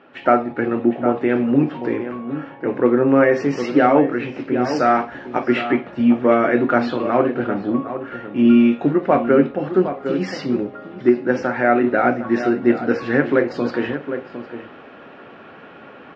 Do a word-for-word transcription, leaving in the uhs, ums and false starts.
o estado de Pernambuco mantém há muito tempo. É um programa essencial para a gente pensar a perspectiva educacional de Pernambuco e cumpre um papel importantíssimo dentro dessa realidade, dentro dessas reflexões que a gente